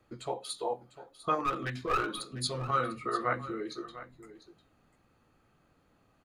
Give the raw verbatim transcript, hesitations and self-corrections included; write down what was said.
The top stop permanently closed and some homes were evacuated.